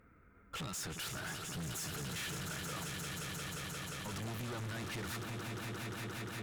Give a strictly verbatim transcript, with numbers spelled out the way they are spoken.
Klasyczne, nic wymyślonego. Odmówiłem najpierw